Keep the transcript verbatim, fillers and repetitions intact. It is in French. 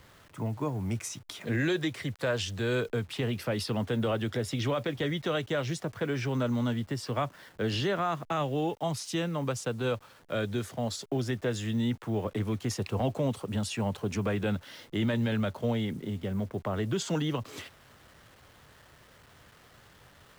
ou encore au Mexique. Le décryptage de Pierrick Fay sur l'antenne de Radio Classique. Je vous rappelle qu'à huit heures quinze, juste après le journal, mon invité sera Gérard Araud, ancien ambassadeur de France aux États-Unis, pour évoquer cette rencontre, bien sûr, entre Joe Biden et Emmanuel Macron, et également pour parler de son livre.